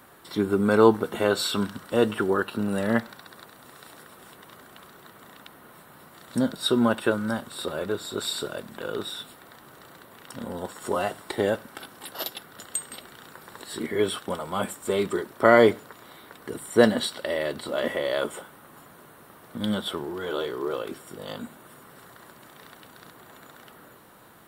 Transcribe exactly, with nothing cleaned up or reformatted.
through the middle, but has some edge working there. Not so much on that side as this side does. A little flat tip. See, here's one of my favorite, probably the thinnest ads I have. And it's really, really thin.